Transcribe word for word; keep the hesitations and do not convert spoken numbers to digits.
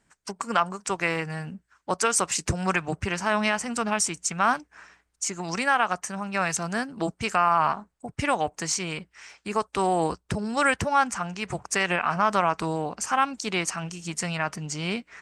북극, 남극 쪽에는 어쩔 수 없이 동물의 모피를 사용해야 생존을 할 수 있지만 지금 우리나라 같은 환경에서는 모피가 꼭 필요가 없듯이 이것도 동물을 통한 장기 복제를 안 하더라도 사람끼리의 장기 기증이라든지